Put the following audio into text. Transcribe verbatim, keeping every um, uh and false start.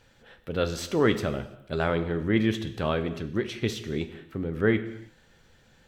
but as a storyteller, allowing her readers to dive into rich history from a very